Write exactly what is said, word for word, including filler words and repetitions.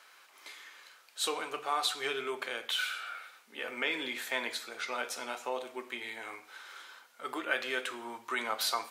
So in the past we had a look at yeah, mainly Phenix flashlights, and I thought it would be um, a good idea to bring up some